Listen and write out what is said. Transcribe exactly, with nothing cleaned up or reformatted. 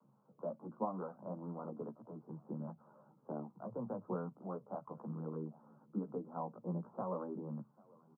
that takes longer, and we want to get it to patients sooner. So I think that's where, where Tackle can really be a big help in accelerating